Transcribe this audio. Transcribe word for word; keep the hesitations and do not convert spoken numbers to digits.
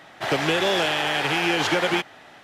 The middle, and he is going to be